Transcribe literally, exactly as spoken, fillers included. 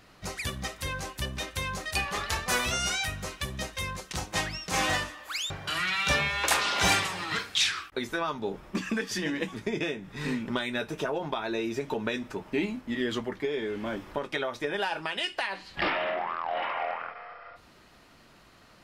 ¿Viste, Mambo? Decime. Imagínate que a Bomba le dicen convento. ¿Sí? ¿Y eso por qué, Mike? Porque los tiene las hermanitas.